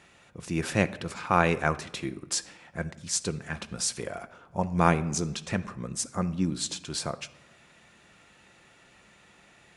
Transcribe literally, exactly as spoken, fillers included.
of the effect of high altitudes and eastern atmosphere on minds and temperaments unused to such